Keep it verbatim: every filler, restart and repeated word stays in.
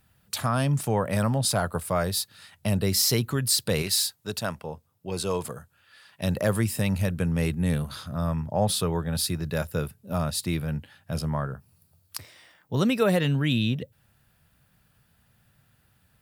time for animal sacrifice and a sacred space, the temple, was over, and everything had been made new. Um, also, we're going to see the death of uh, Stephen as a martyr. Well, let me go ahead and read